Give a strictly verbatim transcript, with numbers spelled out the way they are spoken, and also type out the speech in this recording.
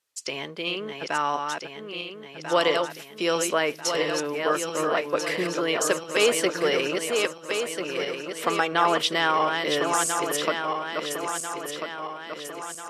Standing about standing what it feels like to work, or like what Kundalini. So basically, basically, from my knowledge now, is it's called